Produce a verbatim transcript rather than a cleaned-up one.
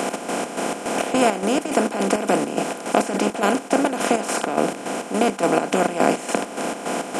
Rhieni fydd yn penderfynu os ydy plant ym mynychu ysgol, nid y wladwriaeth.